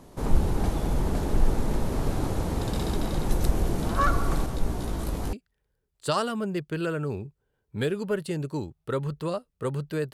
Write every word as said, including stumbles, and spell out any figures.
చాలా మంది పిల్లలను మెరుగుపరిచేందుకు ప్రభుత్వ, ప్రభుత్వేతర